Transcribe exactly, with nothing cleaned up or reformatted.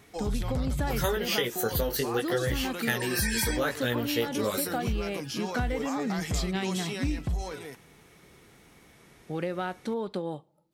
The common shape for salted licorice candies is the black diamond-shaped blossom.